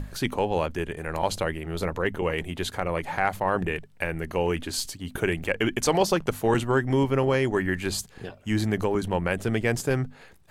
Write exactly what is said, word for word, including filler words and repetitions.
Actually, Kovalev did it in an All-Star game. He was on a breakaway, and he just kind of like half-armed it, and the goalie just, he couldn't get it. It's almost like the Forsberg move in a way where you're just yeah. using the goalie's momentum against him.